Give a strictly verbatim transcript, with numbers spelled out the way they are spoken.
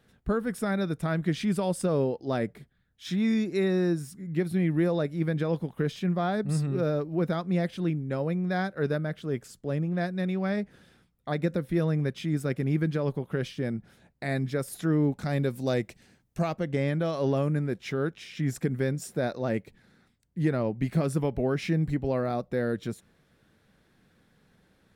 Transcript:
perfect sign of the time, because she's also like, she is gives me real like evangelical Christian vibes mm-hmm. uh, without me actually knowing that or them actually explaining that in any way. I get the feeling that she's like an evangelical Christian, and just through kind of like propaganda alone in the church, she's convinced that like, you know, because of abortion, people are out there just